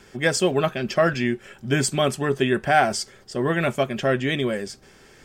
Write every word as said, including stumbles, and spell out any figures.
well, guess what? We're not going to charge you this month's worth of your pass, so we're going to fucking charge you anyways.